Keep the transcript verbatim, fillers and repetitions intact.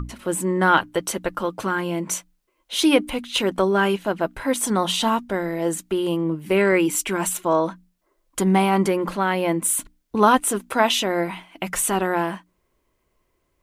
was not the typical client. She had pictured the life of a personal shopper as being very stressful, demanding clients, lots of pressure, et cetera.